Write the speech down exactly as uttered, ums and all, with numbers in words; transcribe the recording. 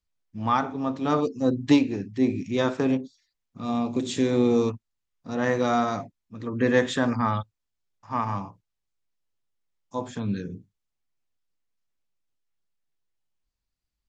मार्ग मतलब दिग दिग या फिर अ, कुछ रहेगा, मतलब डायरेक्शन। हाँ हाँ हाँ, ऑप्शन दे दो।